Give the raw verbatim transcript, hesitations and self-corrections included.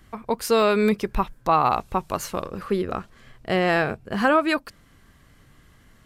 Också mycket pappa, pappas skiva. Eh, här har vi också